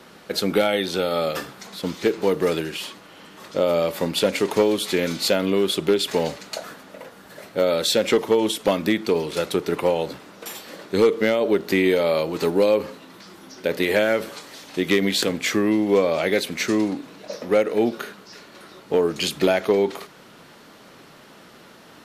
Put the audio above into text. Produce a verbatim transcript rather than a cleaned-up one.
Had some guys, uh, some Pit Boy brothers uh, from Central Coast and San Luis Obispo. Uh, Central Coast Banditos, that's what they're called. They hooked me up with the uh, with the rub that they have. They gave me some true, uh, I got some true red oak or just black oak.